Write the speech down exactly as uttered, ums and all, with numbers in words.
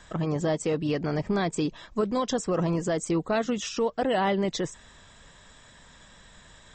Організації Об'єднаних Націй. Водночас в організації кажуть, що реальне число